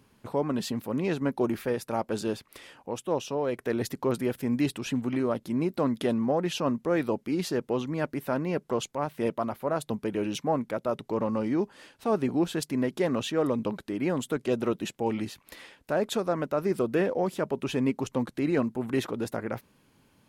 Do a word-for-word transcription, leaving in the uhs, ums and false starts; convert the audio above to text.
ερχόμενες συμφωνίες με κορυφαίες τράπεζες. Ωστόσο, ο εκτελεστικός διευθυντής του Συμβουλίου Ακινήτων, Κεν Μόρισον, προειδοποίησε πως μια πιθανή προσπάθεια επαναφοράς των περιορισμών κατά του κορονοϊού θα οδηγούσε στην εκένωση όλων των κτηρίων στο κέντρο της πόλης. Τα έξοδα μεταδίδονται όχι από τους ενοίκους των κτηρίων που βρίσκονται στα γραφεία